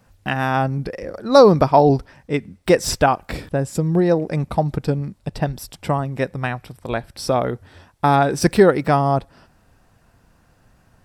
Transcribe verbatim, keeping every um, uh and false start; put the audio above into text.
And lo and behold, it gets stuck. There's some real incompetent attempts to try and get them out of the lift. So, uh, security guard